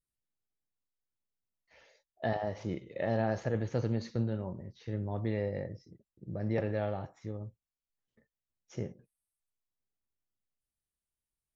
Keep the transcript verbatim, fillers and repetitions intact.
Eh sì, era- sarebbe stato il mio secondo nome, Ciro Immobile, sì, bandiera della Lazio. Sì,